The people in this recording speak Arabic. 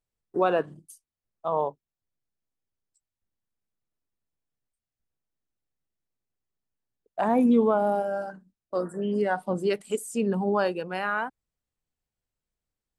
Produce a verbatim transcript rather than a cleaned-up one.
ولد. اه ايوه. فظيع فظيع، تحسي ان هو يا جماعه.